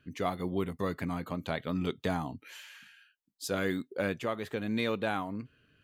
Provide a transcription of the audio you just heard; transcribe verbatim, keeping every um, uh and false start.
Drago would have broken eye contact and looked down. So uh, Drago's going to kneel down